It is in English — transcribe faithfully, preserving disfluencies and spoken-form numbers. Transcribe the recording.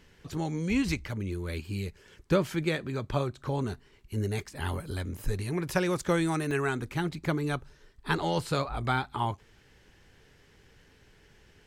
Some more music coming your way here. Don't forget, we got Poets Corner in the next hour at eleven thirty. I'm going to tell you what's going on in and around the county coming up, and also about our